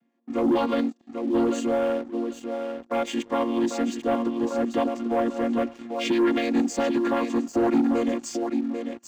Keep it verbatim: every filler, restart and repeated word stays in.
The woman, the loser, loser. Uh, she's probably sent down the heads up to the boyfriend, but she remained inside the car for forty minutes. forty minutes.